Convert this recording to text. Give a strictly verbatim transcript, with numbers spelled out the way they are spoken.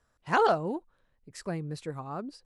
"Hello!" exclaimed Mister Hobbs.